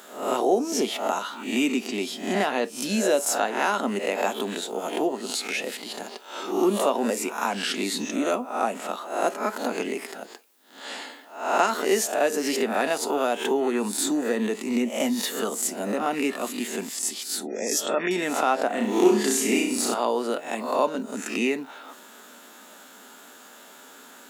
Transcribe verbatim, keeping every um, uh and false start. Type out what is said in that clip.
Warum sich Bach lediglich innerhalb dieser zwei Jahre mit der Gattung des Oratoriums beschäftigt hat und warum er sie anschließend wieder einfach ad acta gelegt hat. Bach ist, als er sich dem Weihnachtsoratorium zuwendet, in den Endvierzigern. Der Mann geht auf die fünfzig zu. Er ist Familienvater, ein buntes Leben zu Hause, ein Kommen und Gehen.